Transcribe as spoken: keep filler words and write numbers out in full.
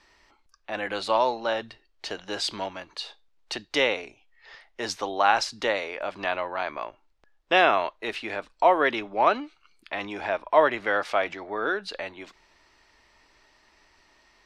And it has all led to this moment. Today is the last day of NaNoWriMo. Now, if you have already won, and you have already verified your words, and you've